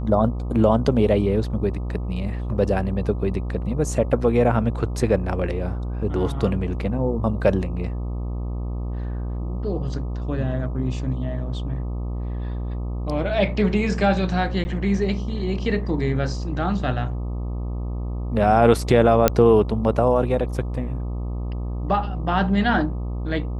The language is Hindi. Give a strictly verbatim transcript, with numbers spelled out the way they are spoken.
लॉन लॉन तो मेरा ही है, उसमें कोई दिक्कत नहीं है, बजाने में तो कोई दिक्कत नहीं है, बस सेटअप वगैरह हमें खुद से करना पड़ेगा, दोस्तों ने मिलके ना वो हम कर लेंगे। तो हो सकता हो जाएगा, कोई इशू नहीं आएगा उसमें। और एक्टिविटीज का जो था कि एक्टिविटीज एक ही एक ही रखोगे बस, डांस वाला? यार उसके अलावा तो तुम बताओ और क्या रख सकते हैं। बा, बाद में ना लाइक